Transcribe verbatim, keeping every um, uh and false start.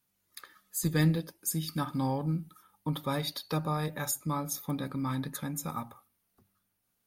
Sie wendet sich nach Norden und weicht dabei erstmals von der Gemeindegrenze ab.